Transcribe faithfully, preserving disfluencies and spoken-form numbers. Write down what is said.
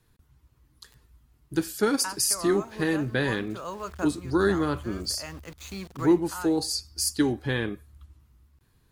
The first After steel all, pan band was Roy Martin's Wilberforce Steel Pan.